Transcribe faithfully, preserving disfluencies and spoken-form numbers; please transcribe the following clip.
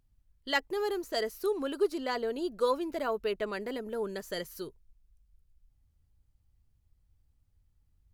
లక్నవరం సరస్సు ములుగు జిల్లాలోని గోవిందరావుపేట మండలంలో ఉన్న సరస్సు.